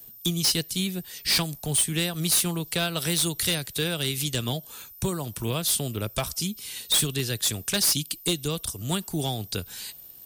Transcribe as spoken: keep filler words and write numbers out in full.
Initiative, chambre consulaire, mission locale, réseau créateur et évidemment Pôle emploi sont de la partie sur des actions classiques et d'autres moins courantes.